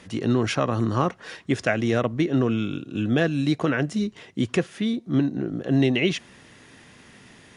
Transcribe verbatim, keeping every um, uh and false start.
دي انه ان شاء الله النهار يفتح علي يا ربي انه المال اللي يكون عندي يكفي من اني نعيش